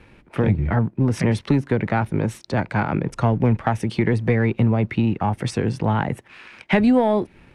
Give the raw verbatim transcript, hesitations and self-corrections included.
For our listeners, please go to Gothamist dot com. It's called When Prosecutors Bury N Y P D Officers' Lies. Have you all